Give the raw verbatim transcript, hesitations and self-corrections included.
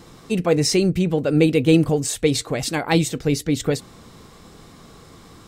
by the same people that made a game called Space Quest. Now, I used to play Space Quest